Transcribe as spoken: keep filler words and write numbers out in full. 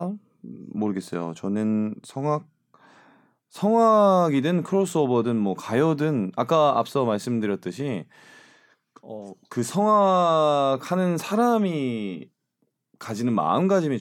모르겠어요. 저는 성악 성악이든 크로스오버든 뭐 가요든 아까 앞서 말씀드렸듯이 어, 그 성악하는 사람이 가지는 마음가짐이